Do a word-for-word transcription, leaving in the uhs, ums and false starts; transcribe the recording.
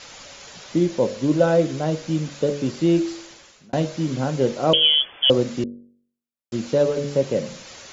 fifth of July nineteen thirty-six, nineteen hundred hours seventy-seven seconds.